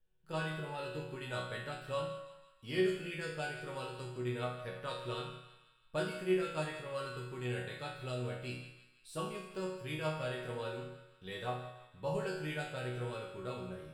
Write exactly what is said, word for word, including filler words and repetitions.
కార్యక్రమాలతో కూడిన పెంటాథ్లాన్, ఏడు క్రీడా కార్యక్రమాలతో కూడిన హెప్టాథ్లాన్, పది క్రీడా కార్యక్రమాలతో కూడిన డెకాథ్లాన్ వంటి సంయుక్త క్రీడా కార్యక్రమాలు లేదా బహుళ క్రీడా కార్యక్రమాలు కూడా ఉన్నాయి.